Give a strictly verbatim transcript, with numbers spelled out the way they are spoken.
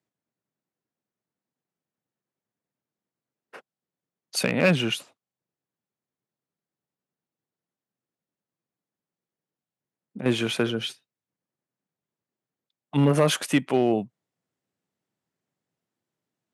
Sim, é justo. É justo, é justo. Mas acho que tipo,